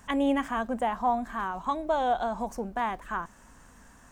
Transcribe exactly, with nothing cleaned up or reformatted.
อันนี้นะคะกุญแจห้องค่ะห้องเบอร์เอ่อหกศูนย์แปดค่ะ